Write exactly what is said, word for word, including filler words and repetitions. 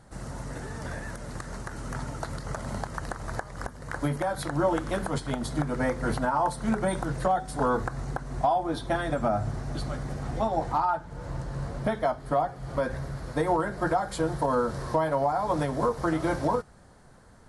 We've got some really interesting Studebakers now. Studebaker trucks were always kind of a, just like a little odd pickup truck, but they were in production for quite a while and they were pretty good work.